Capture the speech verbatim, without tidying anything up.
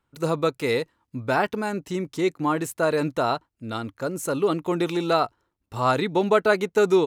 ಹುಟ್ದ್ ಹಬ್ಬಕ್ಕೆ Batman theme cake ಮಾಡಿಸ್ತಾರೆ ಅಂತ ನಾನ್ ಕನ್ಸಲ್ಲೂ ಅನ್ಕೊಂಡಿರ್ಲಿಲ್ಲ. ಭಾರೀ ಬೊಂಬಾಟಾಗಿತ್ತದು!